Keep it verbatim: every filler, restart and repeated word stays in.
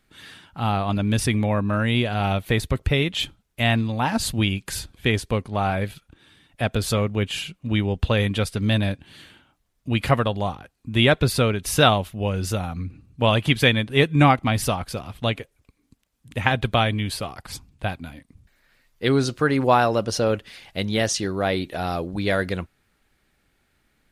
uh, on the Missing Maura Murray uh, Facebook page. And last week's Facebook Live episode, which we will play in just a minute, we covered a lot. The episode itself was, um, well, I keep saying it, it knocked my socks off. Like, had to buy new socks that night. It was a pretty wild episode. And yes, you're right. Uh, we are going to